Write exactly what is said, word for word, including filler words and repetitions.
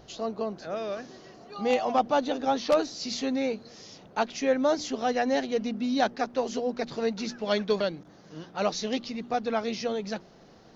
Tu te rends compte? Ah ouais. Mais on va pas dire grand-chose si ce n'est... Actuellement, sur Ryanair, il y a des billets à quatorze euros quatre-vingt-dix pour Eindhoven. Mmh. Alors c'est vrai qu'il n'est pas de la région exacte.